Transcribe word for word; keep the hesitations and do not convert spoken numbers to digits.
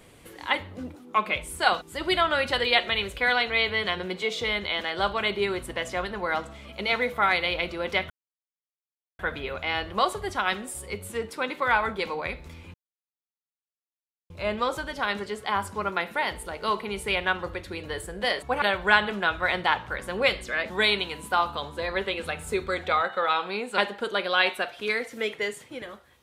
I, okay, so, so if we don't know each other yet, my name is Caroline Raven, I'm a magician, and I love what I do, it's the best job in the world, and every Friday I do a deck review, and most of the times, it's a twenty-four hour giveaway, and most of the times I just ask one of my friends, like, oh, can you say a number between this and this? What a random number, and that person wins, right? It's raining in Stockholm, so everything is like super dark around me, so I have to put like lights up here to make this, you know,